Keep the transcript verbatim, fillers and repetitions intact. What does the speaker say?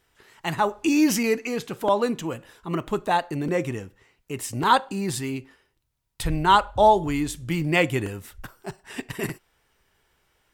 and how easy it is to fall into it. I'm going to put that in the negative. It's not easy to not always be negative.